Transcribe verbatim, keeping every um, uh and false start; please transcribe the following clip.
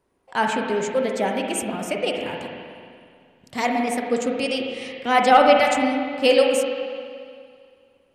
आशुतोष को लज्जाने किस भाव से देख रहा था। खैर मैंने सबको छुट्टी दी, कहा जाओ बेटा छुन्नू खेलो।